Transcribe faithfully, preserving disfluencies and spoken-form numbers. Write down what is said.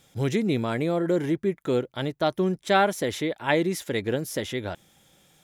म्हजी निमाणी order repeat कर आनी तातूंत चार सैैशे आयरिस फ्रेग्रन्स सॅशे घाल.